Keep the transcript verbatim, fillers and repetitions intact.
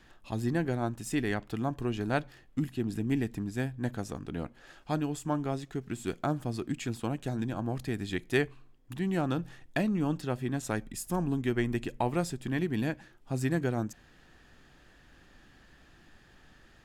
Hazine garantisiyle yaptırılan projeler ülkemizde milletimize ne kazandırıyor? Hani Osman Gazi Köprüsü en fazla üç yıl sonra kendini amorti edecekti. Dünyanın en yoğun trafiğine sahip İstanbul'un göbeğindeki Avrasya Tüneli bile hazine garantisi